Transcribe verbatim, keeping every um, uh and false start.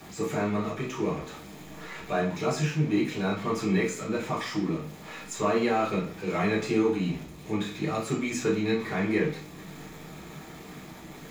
sofern man Abitur hat. Beim klassischen Weg lernt man zunächst an der Fachschule. Zwei Jahre reine Theorie und die Azubis verdienen kein Geld.